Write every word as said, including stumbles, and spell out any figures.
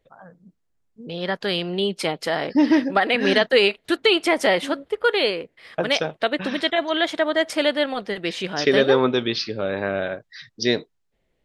আর মেয়েরা তো এমনিই চেঁচায়, মানে মেয়েরা তো একটুতেই চেঁচায় সত্যি করে। মানে আচ্ছা, তবে তুমি যেটা বললে সেটা বোধহয় ছেলেদের মধ্যে বেশি হয়, তাই না? ছেলেদের মধ্যে বেশি হয়, হ্যাঁ। যে